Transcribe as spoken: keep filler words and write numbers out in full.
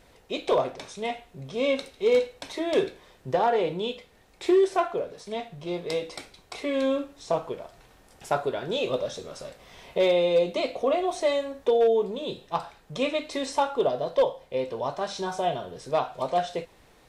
it が入ってますね。give it to 誰に to 桜ですね。give it to 桜。桜に渡してください。えー、で、これの先頭に、あ、give it to 桜だと、えっと、渡しなさいなのですが、渡して